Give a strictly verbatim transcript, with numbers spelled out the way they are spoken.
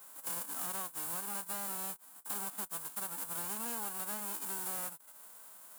الأراضي والمباني المحيطة بالخرم الإبراهيمي والمباني